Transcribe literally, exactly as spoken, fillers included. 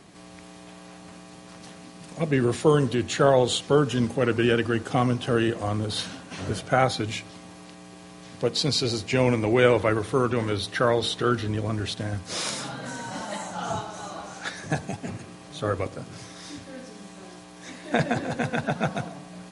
I'll be referring to Charles Spurgeon quite a bit. He had a great commentary on this this passage. But since this is Joan and the Whale, if I refer to him as Charles Sturgeon, you'll understand. Sorry about that.